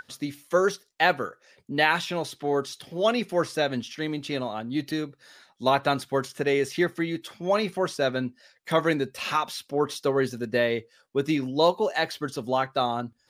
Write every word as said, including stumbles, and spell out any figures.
It's the first ever national sports twenty-four seven streaming channel on YouTube. Locked On Sports Today is here for you twenty-four seven, covering the top sports stories of the day with the local experts of Locked On